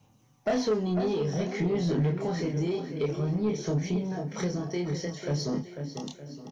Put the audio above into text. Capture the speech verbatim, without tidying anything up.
Pasolini récuse le procédé et renie son film présenté de cette façon.